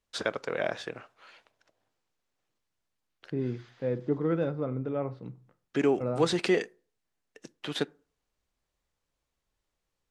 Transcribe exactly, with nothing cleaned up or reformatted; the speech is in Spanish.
Ser, te voy a decir. Sí, te- yo creo que tenés totalmente la razón, Pero vos ¿verdad? es que tú se-